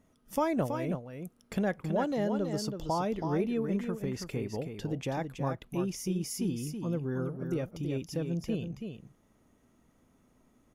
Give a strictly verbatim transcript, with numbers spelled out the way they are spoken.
Finally, Finally connect, connect one end one of the end supplied, of the supplied radio, radio interface, interface cable, cable to the jack, to the jack marked A C C on the rear, on the rear of the F T eight seventeen.